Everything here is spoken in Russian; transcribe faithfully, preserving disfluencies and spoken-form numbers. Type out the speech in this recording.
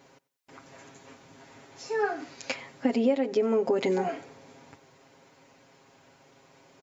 карьера димы горина.